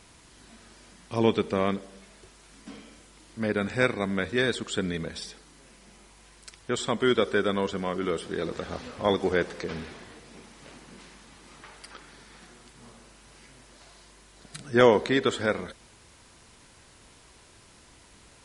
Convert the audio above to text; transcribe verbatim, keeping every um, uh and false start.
Aloitetaan meidän Herramme Jeesuksen nimessä. Jos saan pyytää teitä nousemaan ylös vielä tähän alkuhetkeen. Joo, kiitos Herra.